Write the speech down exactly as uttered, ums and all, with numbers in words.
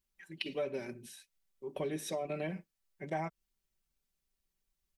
Esse aqui guardado. Eu coleciono, né? A garrafa.